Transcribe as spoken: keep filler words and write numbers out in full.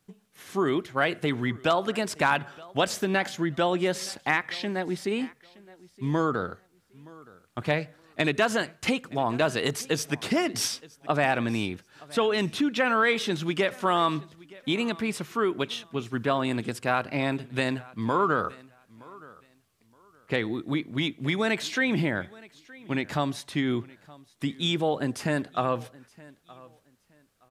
fruit, right? They rebelled against God. What's the next rebellious action that we see? Murder. Okay? And it doesn't take long, does it? It's, it's the kids of Adam and Eve. So in two generations, we get from eating a piece of fruit, which was rebellion against God, and then murder. Okay, we, we, we went extreme here when it comes to the evil intent of